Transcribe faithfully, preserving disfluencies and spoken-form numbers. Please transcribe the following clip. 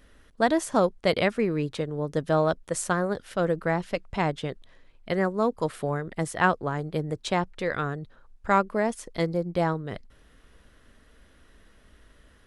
Let us hope that every region will develop the silent photographic pageant in a local form as outlined in the chapter on Progress and Endowment.